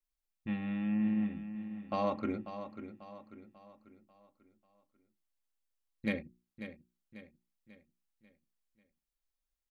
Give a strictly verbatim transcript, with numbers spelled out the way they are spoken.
음. 아 그래요? 네.